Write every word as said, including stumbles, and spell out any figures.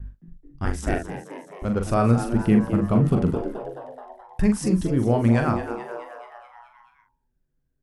I said, when the silence became uncomfortable. Things seemed to be warming up.